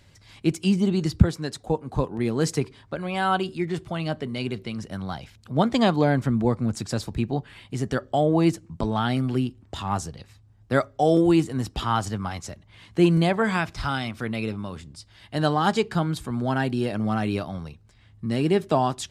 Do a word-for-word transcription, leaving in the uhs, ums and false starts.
It's easy to be this person that's quote-unquote realistic, but in reality, you're just pointing out the negative things in life. One thing I've learned from working with successful people is that they're always blindly positive. They're always in this positive mindset. They never have time for negative emotions. And the logic comes from one idea and one idea only. Negative thoughts